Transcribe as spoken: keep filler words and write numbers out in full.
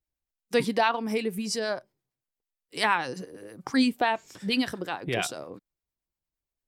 dat je daarom hele vieze ja, prefab dingen gebruikt ja. of zo.